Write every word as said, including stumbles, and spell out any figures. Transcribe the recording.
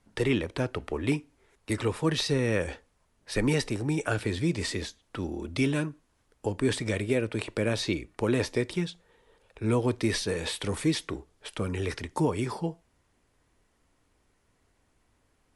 τρία λεπτά το πολύ, κυκλοφόρησε σε μια στιγμή αμφισβήτησης του Dylan, ο οποίος στην καριέρα του έχει περάσει πολλές τέτοιες, λόγω της στροφής του στον ηλεκτρικό ήχο.